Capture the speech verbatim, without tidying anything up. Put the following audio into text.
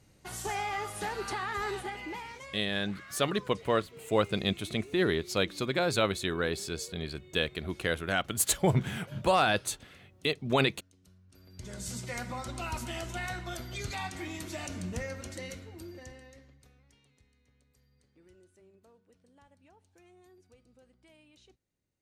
And somebody put forth an interesting theory. It's like, so the guy's obviously a racist and he's a dick and who cares what happens to him. But it when it... Just a stamp on the boss man's land, but you got dreams that never take away. You're in the same boat with a lot of your friends, waiting for the day you ship.